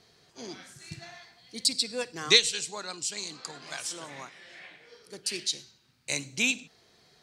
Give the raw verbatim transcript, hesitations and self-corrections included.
Mm. You teach it good now. This is what I'm saying, co-pastor. Yes, Lord. Good teaching. And deep